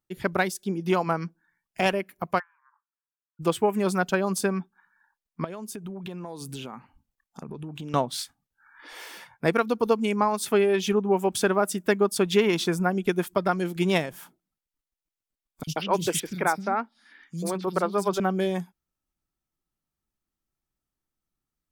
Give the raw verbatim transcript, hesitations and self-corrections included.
hebrajskim idiomem erek apayim, dosłownie oznaczającym mający długie nozdrza albo długi nos. Najprawdopodobniej ma on swoje źródło w obserwacji tego, co dzieje się z nami, kiedy wpadamy w gniew. Nasz oddech się skraca, mówiąc obrazowo, że my